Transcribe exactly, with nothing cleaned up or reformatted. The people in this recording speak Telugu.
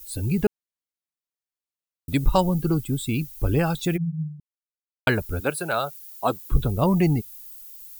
సంగీత ప్రతిభావంతులో చూసి భలే ఆశ్చర్యం. వాళ్ళ ప్రదర్శన అద్భుతంగా ఉండింది.